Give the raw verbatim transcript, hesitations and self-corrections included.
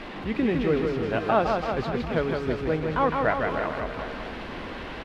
You can enjoy listening to us as we carelessly fling our crap around.